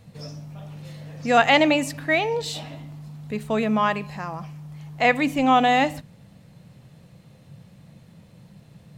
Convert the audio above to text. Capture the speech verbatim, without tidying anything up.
Your enemies cringe before your mighty power. Everything on earth